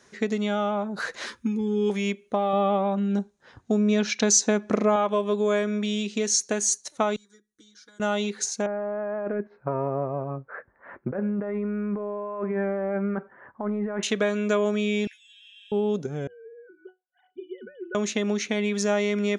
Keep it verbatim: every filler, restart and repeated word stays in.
dniach, mówi Pan, umieszczę swe prawo w głębi ich jestestwa i wypiszę na ich sercach. Będę im Bogiem, oni zaś będą mi ludem. I nie będą się musieli wzajemnie